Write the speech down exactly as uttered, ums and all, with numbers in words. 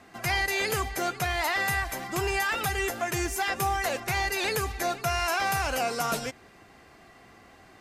तेरी लुक पे दुनिया मरी पड़ी से बोले तेरी लुक पे लाली